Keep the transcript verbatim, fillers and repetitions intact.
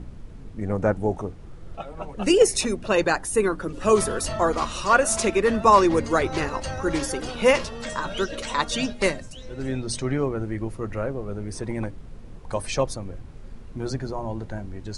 You know, that vocal. These two playback singer-composers are the hottest ticket in Bollywood right now, producing hit after catchy hit. Whether we're in the studio, whether we go for a drive, or whether we're sitting in a coffee shop somewhere, music is on all the time. We just